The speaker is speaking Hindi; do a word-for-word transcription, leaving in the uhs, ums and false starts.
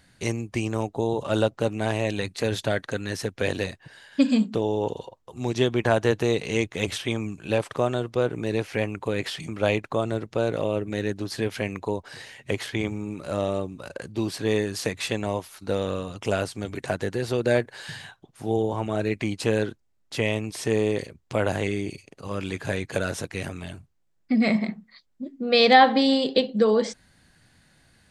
इन तीनों को अलग करना है लेक्चर स्टार्ट करने से पहले, तो मुझे बिठाते थे एक एक्सट्रीम लेफ्ट कॉर्नर पर, मेरे फ्रेंड को एक्सट्रीम राइट कॉर्नर पर, और मेरे दूसरे फ्रेंड को एक्सट्रीम दूसरे सेक्शन ऑफ द क्लास में बिठाते थे, सो दैट वो हमारे टीचर चैन से पढ़ाई और लिखाई करा सके हमें। मेरा भी एक दोस्त